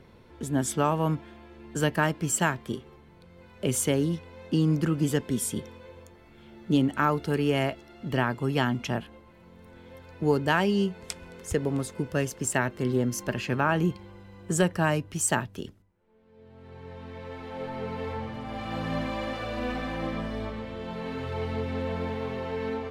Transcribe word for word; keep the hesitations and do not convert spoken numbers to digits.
z naslovom Zakaj pisati? Eseji in drugi zapisi. Njen avtor je Drago Jančar. V oddaji se bomo skupaj s pisateljem spraševali, zakaj pisati.